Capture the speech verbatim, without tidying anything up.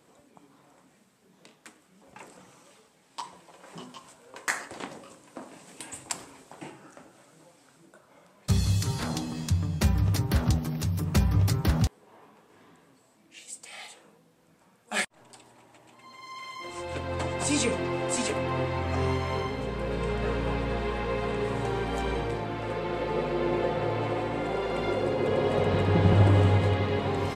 C J, C J.